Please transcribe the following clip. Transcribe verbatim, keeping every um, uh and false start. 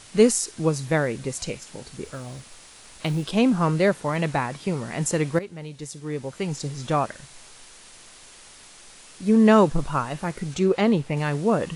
This was very distasteful to the Earl, and he came home therefore in a bad humour, and said a great many disagreeable things to his daughter. "You know, papa, if I could do anything I would,"